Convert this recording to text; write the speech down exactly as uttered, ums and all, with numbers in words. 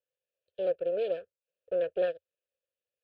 La primera, una plaga.